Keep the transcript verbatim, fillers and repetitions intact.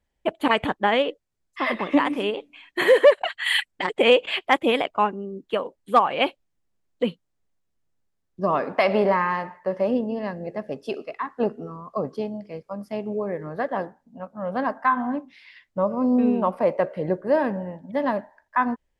Đẹp trai thật đấy. Sao mà đã thế, đã thế, đã thế lại còn kiểu giỏi ấy. Đỉnh. Giỏi, tại vì là tôi thấy hình như là người ta phải chịu cái áp lực nó ở trên cái con xe đua rồi, nó rất là nó, nó rất là căng ấy, nó Ừ. nó phải tập thể lực rất là rất là căng.